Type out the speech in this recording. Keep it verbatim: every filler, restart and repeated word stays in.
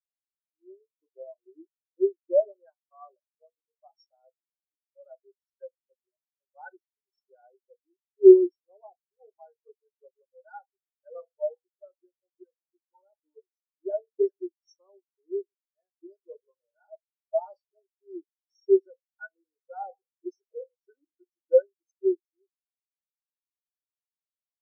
Muito bom. Reitero a minha fala, quando no passado, os moradores tiveram problemas com vários policiais ali, e hoje não atuam mais dentro do aglomerado, ela volta a trazer confiança dos moradores. E a intercepção deles, né, dentro do aglomerado, faz com que seja amenizado esse conflito de ganhos que existe.